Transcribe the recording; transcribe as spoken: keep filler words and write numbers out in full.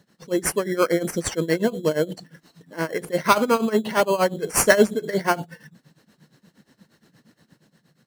place where your ancestor may have lived. Uh, if they have an online catalog that says that they have